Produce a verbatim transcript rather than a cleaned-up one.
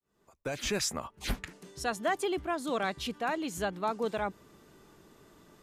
Это честно. Создатели «Прозора» отчитались за два года работы.